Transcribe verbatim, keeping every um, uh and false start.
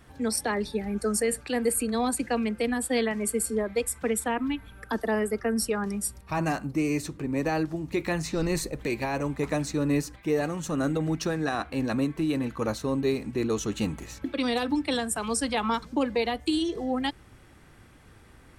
nostalgia. Entonces, Clandestino básicamente nace de la necesidad de expresarme a través de canciones. Hanna, de su primer álbum, ¿qué canciones pegaron? ¿Qué canciones quedaron sonando mucho en la, en la mente y en el corazón de, de los oyentes? El primer álbum que lanzamos se llama Volver a ti. Hubo una